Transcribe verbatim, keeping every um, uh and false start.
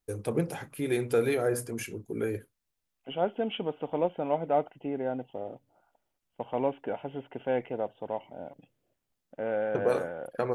طب انت حكي لي، انت ليه عايز تمشي من الكلية؟ مش عايز تمشي، بس خلاص يعني الواحد قعد كتير يعني ف... فخلاص ك- حاسس كفاية كده بصراحة يعني. تبقى آه... خمس